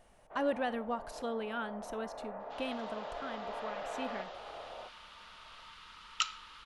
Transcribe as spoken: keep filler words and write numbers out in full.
I would rather walk slowly on so as to gain a little time before I see her.